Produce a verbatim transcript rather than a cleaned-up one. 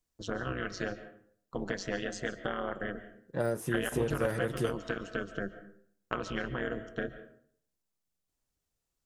Eso era en la universidad. Como que sí había cierta barrera. Ah, sí, Había mucho cierta respeto, o sea, jerarquía. usted, usted, usted. A los señores mayores, usted.